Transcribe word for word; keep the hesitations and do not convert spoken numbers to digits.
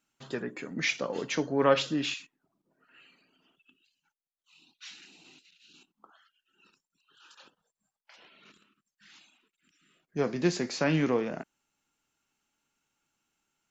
gerekiyormuş da o çok uğraşlı iş. Ya bir de seksen euro yani.